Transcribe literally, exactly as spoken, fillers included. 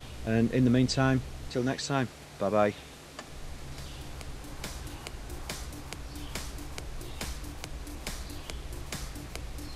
And in the meantime, till next time, bye bye.